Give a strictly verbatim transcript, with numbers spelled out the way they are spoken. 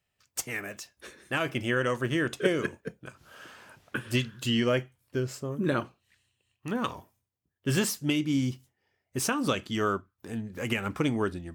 Damn it. Now I can hear it over here, too. No. Do, do you like this song? No. No. Does this maybe... It sounds like you're... And again, I'm putting words in your